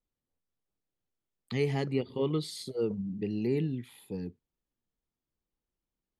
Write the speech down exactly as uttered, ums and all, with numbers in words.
هي هادية خالص بالليل في